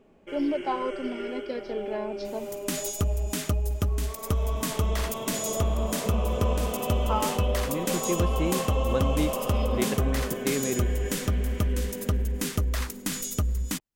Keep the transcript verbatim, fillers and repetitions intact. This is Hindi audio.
तुम बताओ तुम्हारा क्या चल रहा है आजकल? हाँ मेरी छुट्टी बस थी, वन वीक लेटर में छुट्टी है मेरी।